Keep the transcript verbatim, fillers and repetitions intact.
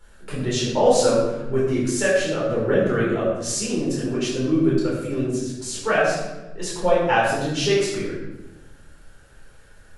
condition also, with the exception of the rendering of the scenes in which the movement of feelings is expressed, is quite absent in Shakespeare.